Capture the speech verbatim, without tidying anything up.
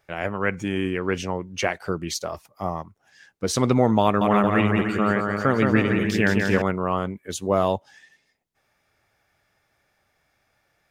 I haven't read the original Jack Kirby stuff. Um, but some of the more modern one, I'm reading the current, currently reading the Kieran Gillen run as well.